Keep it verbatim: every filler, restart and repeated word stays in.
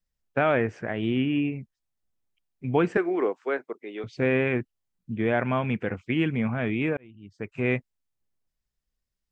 ¿sabes? Ahí voy seguro, pues, porque yo sé, yo he armado mi perfil, mi hoja de vida y sé que